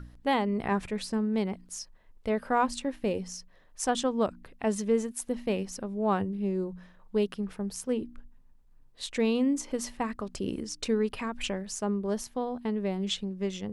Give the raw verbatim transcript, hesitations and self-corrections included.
Then, after some minutes, there crossed her face such a look as visits the face of one who, waking from sleep, strains his faculties to recapture some blissful and vanishing vision.